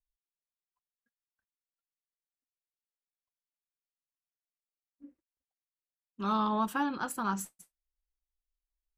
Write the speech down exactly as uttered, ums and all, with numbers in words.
اه، هو فعلا اصلا على